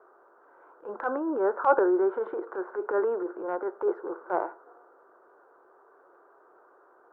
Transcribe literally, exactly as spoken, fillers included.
In coming years, how the relationship specifically with the United States will fare.